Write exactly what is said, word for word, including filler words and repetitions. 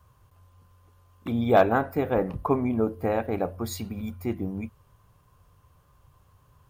Il y a l'intérêt communautaire et la possibilité de mutualiser.